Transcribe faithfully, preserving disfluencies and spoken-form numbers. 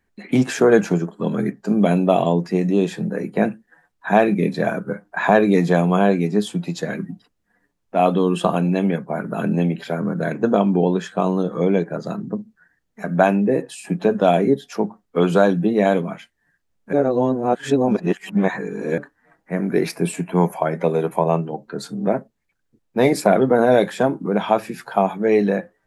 İlk şöyle çocukluğuma gittim. Ben de altı yedi yaşındayken her gece abi, her gece ama her gece süt içerdik. Daha doğrusu annem yapardı, annem ikram ederdi. Ben bu alışkanlığı öyle kazandım. Ya bende süte dair çok özel bir yer var. Her zaman karşılamadık. Hem de işte sütün faydaları falan noktasında. Neyse abi ben her akşam böyle hafif kahveyle